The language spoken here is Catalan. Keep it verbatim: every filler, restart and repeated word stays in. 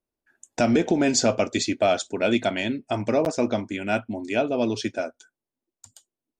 També comença a participar esporàdicament en proves del Campionat Mundial de Velocitat.